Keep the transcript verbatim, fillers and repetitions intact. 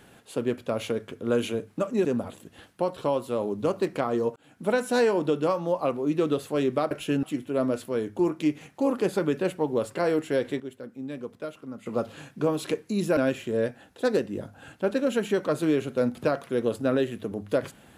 sobie ptaszek leży, no nie martwy. Podchodzą, dotykają, wracają do domu albo idą do swojej babci, która ma swoje kurki. Kurkę sobie też pogłaskają, czy jakiegoś tam innego ptaszka, na przykład gąskę, i zaczyna się tragedia. Dlatego, że się okazuje, że ten ptak, którego znaleźli, to był ptak